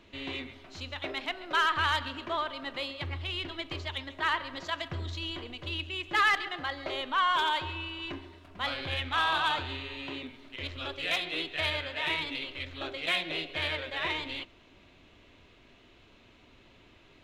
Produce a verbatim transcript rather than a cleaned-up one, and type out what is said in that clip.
שבעים הם הגיבורים ויחידו מתשעים שרים שבתו שירים כיפי שרים מלא מים מלא מים ככלותי עיני תרדעני ככלותי עיני תרדעני